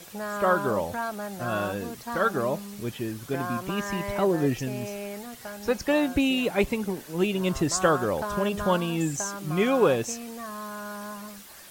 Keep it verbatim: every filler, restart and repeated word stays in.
Stargirl. Uh, Stargirl, which is going to be D C Television's... So it's going to be, I think, leading into Stargirl, twenty twenty's newest